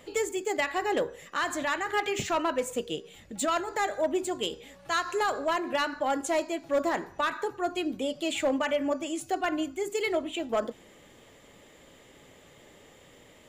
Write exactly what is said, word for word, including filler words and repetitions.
নির্দেশ দিতে দেখা গেল আজ রানাঘাটের সমাবেশ থেকে। জনতার অভিযোগে তাতলা ওয়ান গ্রাম পঞ্চায়েতের প্রধান পার্থপ্রতিম দেকে সোমবারের মধ্যে ইস্তফার নির্দেশ দিলেন অভিষেক বন্দ্যোপাধ্যায়।